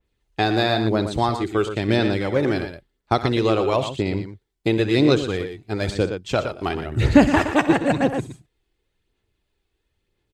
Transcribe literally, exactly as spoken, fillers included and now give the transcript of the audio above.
And then when Swansea first came in, they go, wait a minute, how can you let a Welsh team into the English league? And they said, shut up, mind your own business.